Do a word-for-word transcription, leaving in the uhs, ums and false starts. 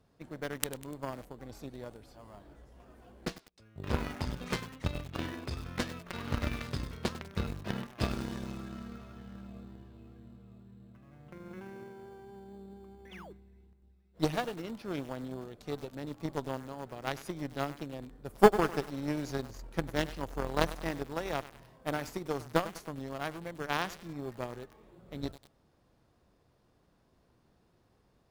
I think we better get a move on if we're going to see the others. All right. You had an injury when you were a kid that many people don't know about. I see you dunking, and the footwork that you use is conventional for a left-handed layup, and I see those dunks from you, and I remember asking you about it, and you